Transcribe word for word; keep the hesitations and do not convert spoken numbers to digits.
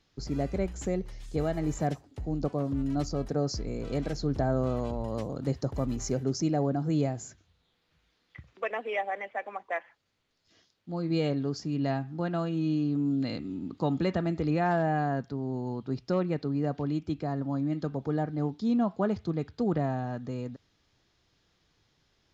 y la Crexel, que va a analizar junto con nosotros eh, el resultado de estos comicios. Lucila, buenos días. Buenos días, Vanessa, ¿cómo estás? Muy bien, Lucila. Bueno, y eh, completamente ligada tu, tu historia, tu vida política al Movimiento Popular Neuquino, ¿cuál es tu lectura de...